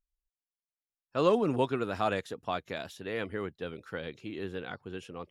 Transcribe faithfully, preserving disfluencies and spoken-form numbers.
Hello and welcome to the How to Exit podcast. Today I'm here with Devin Craig. He is an acquisition